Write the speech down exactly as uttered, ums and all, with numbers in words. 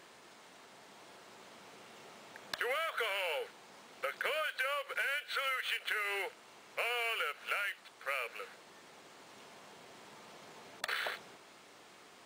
To alcohol, the cause of and solution to all of life's problems.